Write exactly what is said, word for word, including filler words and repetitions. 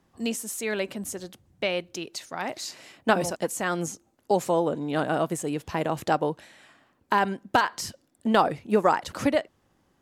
necessarily considered bad debt, right? No, or... so it sounds awful, and you know, obviously you've paid off double. Um, but no, you're right. Credit